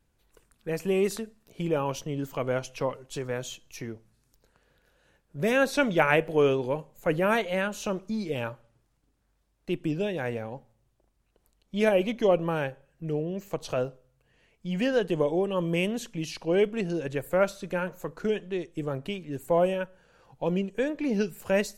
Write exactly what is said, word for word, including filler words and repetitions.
Lad os læse hele afsnittet fra vers tolv til vers tyve. Vær som jeg, brødre, for jeg er som I er. Det beder jeg jer. I har ikke gjort mig nogen fortræd. I ved, at det var under menneskelig skrøbelighed, at jeg første gang forkyndte evangeliet for jer, og min ynkelighed fristede